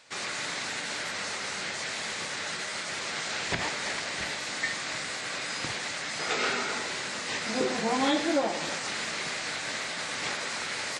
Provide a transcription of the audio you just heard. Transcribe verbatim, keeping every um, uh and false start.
我他妈去了。